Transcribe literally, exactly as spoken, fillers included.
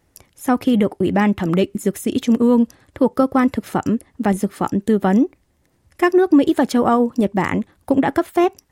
Sau khi được Ủy ban Thẩm định Dược sĩ Trung ương thuộc Cơ quan Thực phẩm và Dược phẩm tư vấn, các nước Mỹ và châu Âu, Nhật Bản cũng đã cấp phép